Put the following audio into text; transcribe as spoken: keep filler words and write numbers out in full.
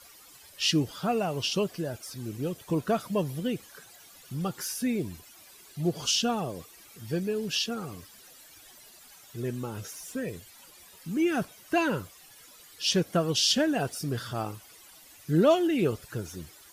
שאוכל להרשות לעצמי להיות כל כך מבריק, מקסים, מוכשר ומאושר. למעשה, מי אתה שתרשה לעצמך לא להיות כזה?